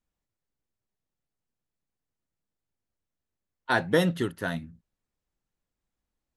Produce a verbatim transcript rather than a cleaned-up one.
Adventure Time.